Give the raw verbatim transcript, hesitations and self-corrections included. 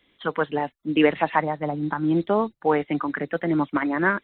son pues las diversas áreas del ayuntamiento. Pues en concreto tenemos mañana